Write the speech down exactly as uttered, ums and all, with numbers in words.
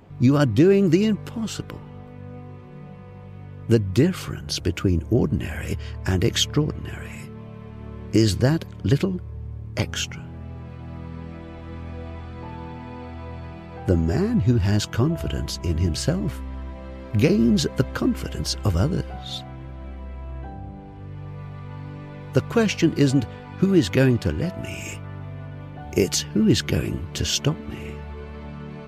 You are doing the impossible. The difference between ordinary and extraordinary is that little extra. The man who has confidence in himself gains the confidence of others. The question isn't who is going to let me, it's who is going to stop me.